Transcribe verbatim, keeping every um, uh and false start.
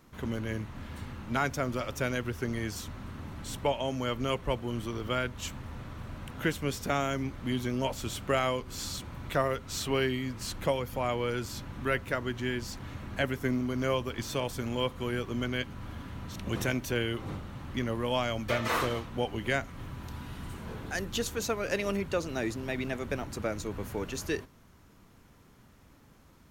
coming in. Nine times out of ten, everything is spot on. We have no problems with the veg. Christmas time, we're using lots of sprouts, carrots, Swedes, cauliflowers, red cabbages, everything we know that is sourcing locally at the minute. We tend to, you know, rely on Ben for what we get. And just for someone, anyone who doesn't know, who's maybe never been up to Burnsville before, just to